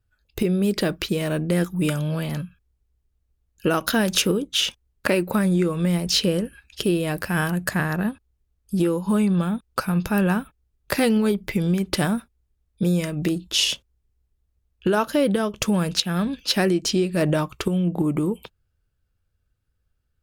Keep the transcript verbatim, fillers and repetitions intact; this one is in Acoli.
pi mita pieradek wi angwen. Loka acuc ka ikwany yo me acel ki i akarakara, yo Hoima, Kampala ka ing'wec pi mita mia abic. Loka idok tung acam cal itye ka dok tung gudu.